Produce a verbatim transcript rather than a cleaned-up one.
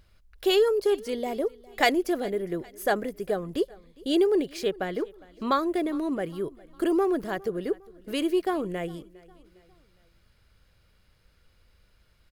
కెయోంఝర్ జిల్లాలో ఖనిజ వనరులు సమృద్ధిగా ఉండి, ఇనుము నిక్షేపాలు, మాంగనము మరియు క్రుమము ధాతువులు విరివిగా ఉన్నాయి.